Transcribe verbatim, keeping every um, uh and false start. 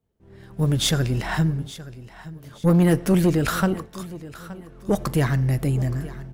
ومن شغل الهم ومن الذل للخلق، واقض عنا ديننا.